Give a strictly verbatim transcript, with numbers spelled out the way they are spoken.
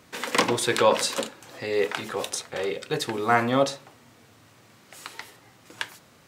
I've also got here, you've got a little lanyard.